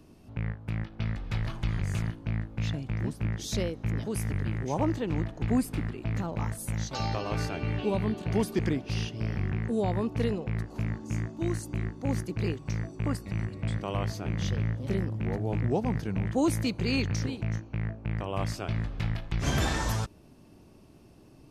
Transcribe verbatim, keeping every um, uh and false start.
Šetnja. Šetnja. Pusti priču. U ovom trenutku. Pusti priču. Talasanje. Talasanje. U ovom trenutku. Pusti priču. U ovom trenutku. Pusti. Pusti priču. Pusti priču. Talasanje. Šetnja. Trenutku. U ovom, u ovom trenutku. Pusti priču. Talasanje.